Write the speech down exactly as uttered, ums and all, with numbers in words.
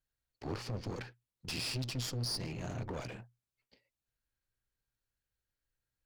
Por favor, digite sua senha agora.